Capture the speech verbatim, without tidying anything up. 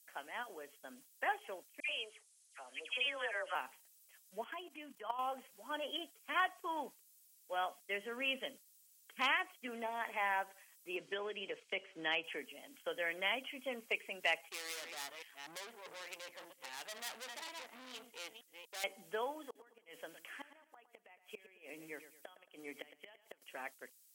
come out with some special treats from the kitty litter box. Why do dogs want to eat cat poop? Well, there's a reason. Cats do not have the ability to fix nitrogen. So there are nitrogen-fixing bacteria that most organisms have. And that, what that means is that those organisms, kind of like the bacteria in your stomach and your digestive tract,